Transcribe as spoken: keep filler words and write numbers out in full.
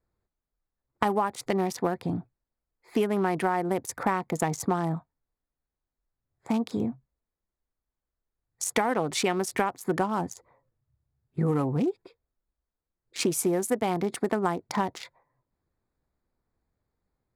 I watch the nurse working, feeling my dry lips crack as I smile. Thank you. Startled, she almost drops the gauze. You're awake? She seals the bandage with a light touch.